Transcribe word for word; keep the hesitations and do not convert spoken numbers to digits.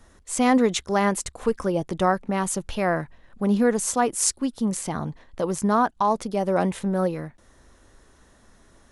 Sandridge glanced quickly at the dark mass of Pear when he heard a slight squeaking sound that was not altogether unfamiliar.